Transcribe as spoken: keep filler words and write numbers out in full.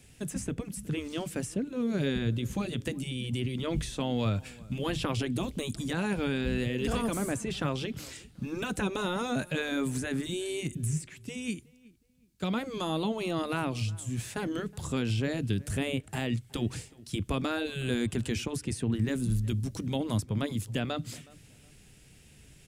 Tu sais, c'était pas une petite réunion facile, là. Euh, des fois, il y a peut-être des, des réunions qui sont euh, moins chargées que d'autres, mais hier, euh, elle était quand même assez chargée. Notamment, euh, vous avez discuté quand même en long et en large du fameux projet de train Alto, qui est pas mal euh, quelque chose qui est sur les lèvres de beaucoup de monde en ce moment, évidemment.